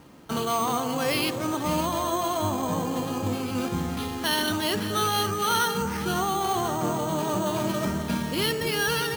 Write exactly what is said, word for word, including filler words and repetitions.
I'm a long way from home, and I'm with my loved one call in the